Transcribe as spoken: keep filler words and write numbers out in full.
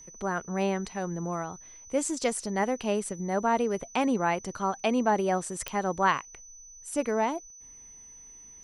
Blount rammed home the moral. This is just another case of nobody with any right to call anybody else's kettle black. Cigarette?